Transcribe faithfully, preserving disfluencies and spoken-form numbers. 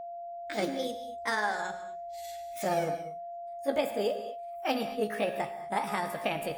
I mean, uh... So... So basically, any creator that has a fancy